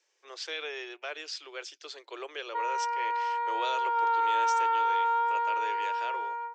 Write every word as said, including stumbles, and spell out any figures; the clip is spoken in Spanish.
conocer eh, varios lugarcitos en Colombia. La verdad es que me voy a dar la oportunidad este año de tratar de viajar o